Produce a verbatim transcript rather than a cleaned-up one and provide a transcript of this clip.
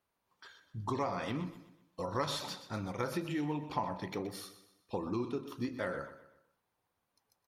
Grime, rust and residual particles polluted the air.